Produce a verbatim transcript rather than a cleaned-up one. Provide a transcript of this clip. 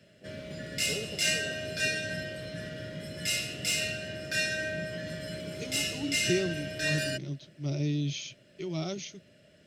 Eu, eu entendo o argumento, mas eu acho